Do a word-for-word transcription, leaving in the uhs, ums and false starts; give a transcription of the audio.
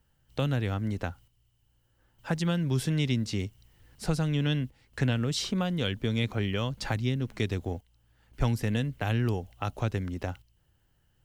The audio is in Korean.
떠나려 합니다. 하지만 무슨 일인지 서상류는 그날로 심한 열병에 걸려 자리에 눕게 되고 병세는 날로 악화됩니다.